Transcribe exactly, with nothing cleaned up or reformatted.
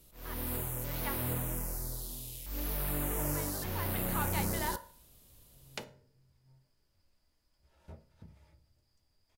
เป็นข่าวใหญ่ไปแล้ว